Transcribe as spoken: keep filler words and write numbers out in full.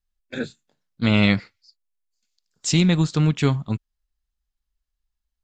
Me, sí, me gustó mucho,